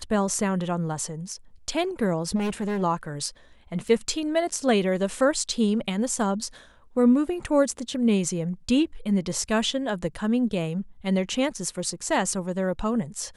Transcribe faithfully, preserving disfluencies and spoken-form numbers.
bells sounded on lessons. Ten girls made for their lockers, and fifteen minutes later the first team and the subs were moving towards the gymnasium, deep in the discussion of the coming game and their chances for success over their opponents.